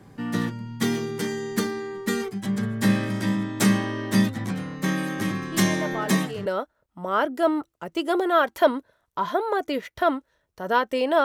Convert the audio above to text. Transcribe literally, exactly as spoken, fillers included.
बालकेन मार्गम् अतिगमनार्थम् अहम् अतिष्ठम् तदा तेन